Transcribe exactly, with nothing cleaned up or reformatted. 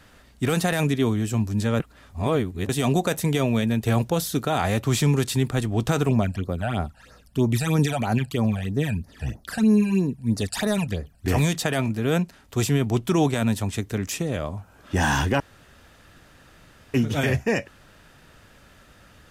이런 차량들이 오히려 좀 문제가 어 그래서 영국 같은 경우에는 대형 버스가 아예 도심으로 진입하지 못하도록 만들거나 또 미세먼지가 많을 경우에는 네. 큰 이제 차량들 네. 경유 차량들은 도심에 못 들어오게 하는 정책들을 취해요. 야, 이게 네.